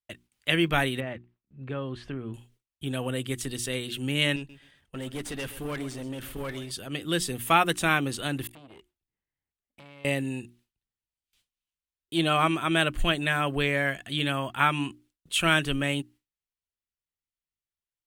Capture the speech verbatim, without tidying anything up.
everybody that goes through, you know, when they get to this age, men, when they get to their forties and mid-forties, I mean, listen, Father Time is undefeated. And, you know, I'm I'm at a point now where, you know, I'm trying to maintain